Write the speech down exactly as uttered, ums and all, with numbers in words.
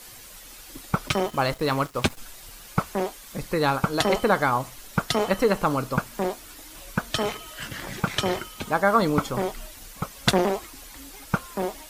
Vale, este ya ha muerto. Este ya, la, este la ha cagado. Este ya está muerto. La ha cagado y mucho.